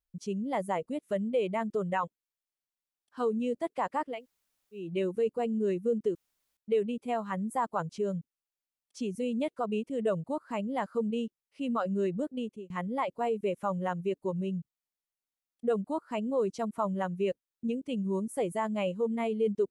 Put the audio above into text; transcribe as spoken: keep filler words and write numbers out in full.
chính là giải quyết vấn đề đang tồn đọng. Hầu như tất cả các lãnh ủy đều vây quanh người Vương Tử, đều đi theo hắn ra quảng trường. Chỉ duy nhất có bí thư Đồng Quốc Khánh là không đi, khi mọi người bước đi thì hắn lại quay về phòng làm việc của mình. Đồng Quốc Khánh ngồi trong phòng làm việc, những tình huống xảy ra ngày hôm nay liên tục